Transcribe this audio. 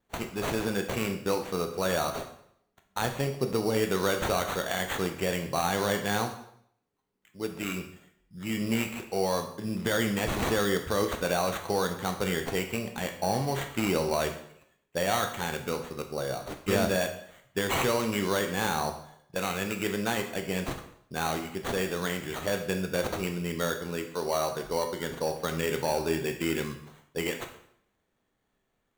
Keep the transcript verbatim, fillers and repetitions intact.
this isn't a team built for the playoffs. I think with the way the Red Sox are actually getting by right now, with the unique or very necessary approach that Alex Cora and company are taking, I almost feel like they are kind of built for the playoffs. Yeah. In that they're showing you right now that on any given night against, now you could say the Rangers have been the best team in the American League for a while. They go up against All-Friend Nate Eovaldi, they beat him, they get